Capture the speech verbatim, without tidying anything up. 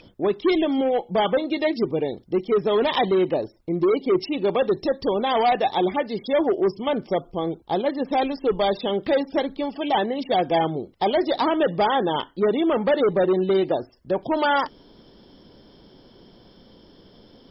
Wakilinmu Babangida Jibrin da ke zaune a Legas, inda yake ci gaba da tattaunawa da Alhaji Shehu Usman Saffan, Alhaji Salisu Bashankai Sarkin Fulanin Shagamu, Alhaji Ahmed Bana Yariman Bare-barin Legas da kuma